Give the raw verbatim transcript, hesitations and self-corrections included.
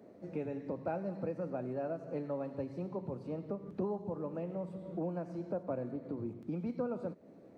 Que del total de empresas validadas, el noventa y cinco por ciento tuvo por lo menos una cita para el B dos B. Invito a los